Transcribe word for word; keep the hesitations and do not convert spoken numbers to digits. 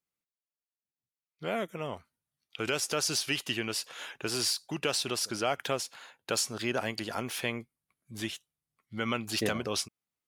Ja, genau. Weil das, das ist wichtig und das, das ist gut, dass du das gesagt hast, dass eine Rede eigentlich anfängt, sich, wenn man sich ja. damit auseinandersetzt,